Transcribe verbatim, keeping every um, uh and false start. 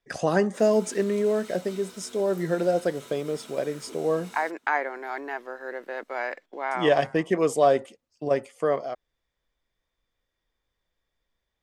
Kleinfeld's in New York, I think is the store. Have you heard of that? It's like a famous wedding store. I'm I don't know. I never heard of it, but wow. Yeah, I think it was like like from